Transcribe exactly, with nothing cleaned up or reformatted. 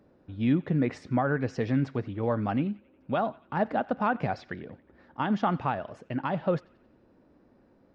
You can make smarter decisions with your money? Well, I've got the podcast for you. I'm Sean Pyles, and I host